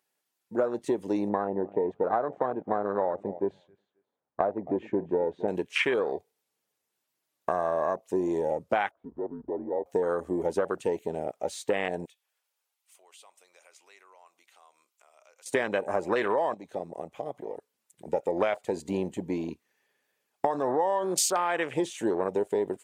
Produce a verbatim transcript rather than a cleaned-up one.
relatively minor case, but I don't find it minor at all. I think this, I think this should uh, send a chill uh, up the uh, back of everybody out there who has ever taken a, a stand for something that has later on become uh, a stand that has later on become unpopular, that the left has deemed to be on the wrong side of history, one of their favorite